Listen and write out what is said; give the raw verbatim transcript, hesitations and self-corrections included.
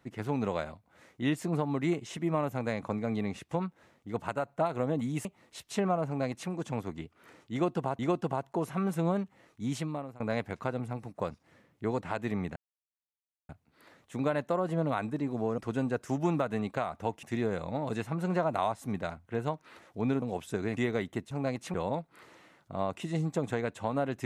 계속 늘어가요. 일 승 선물이 십이만 원 상당의 건강기능식품. 이거 받았다? 그러면 이 승 십칠만 원 상당의 침구 청소기. 이것도 받, 이것도 받고 삼 승은 이십만 원 상당의 백화점 상품권. 요거 다 드립니다. 중간에 떨어지면 안 드리고 뭐 도전자 두 분 받으니까 더 드려요. 어제 삼승자가 나왔습니다. 그래서 오늘은 없어요. 그냥 기회가 있겠죠. 상당히 친구. 어, 퀴즈 신청 저희가 전화를 드리고